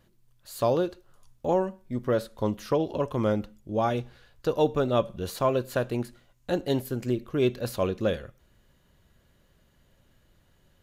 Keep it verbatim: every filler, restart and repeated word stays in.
solid, or you press Control or Command Y to open up the solid settings and instantly create a solid layer.